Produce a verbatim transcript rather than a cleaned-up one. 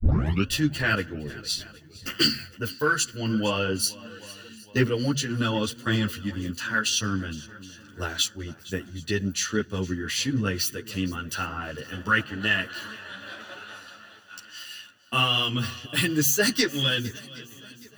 the two categories. The first one was, David, I want you to know I was praying for you the entire sermon last week that you didn't trip over your shoelace that came untied and break your neck. Um, and the second one,